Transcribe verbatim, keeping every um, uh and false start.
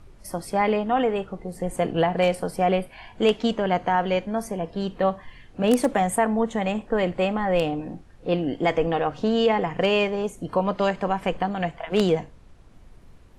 sociales, no le dejo que use las redes sociales, le quito la tablet, no se la quito. Me hizo pensar mucho en esto del tema de el, la tecnología, las redes y cómo todo esto va afectando nuestra vida.